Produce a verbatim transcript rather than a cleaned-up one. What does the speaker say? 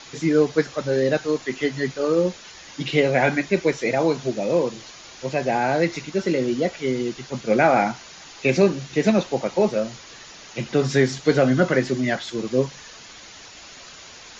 sido pues cuando era todo pequeño y todo, y que realmente pues era buen jugador. O sea, ya de chiquito se le veía que, que controlaba, que eso, que eso no es poca cosa. Entonces, pues a mí me parece muy absurdo